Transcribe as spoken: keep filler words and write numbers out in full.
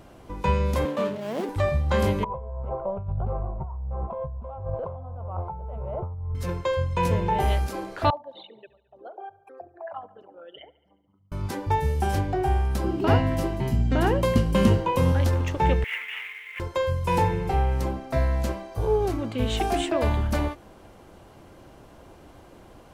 Evet. Bastır, ona da bastır. Evet. Evet. Kaldır şimdi bakalım. Kaldır böyle. Bak. Bak. Ay bu çok yapışıyor. Oo, bu değişik bir şey oldu.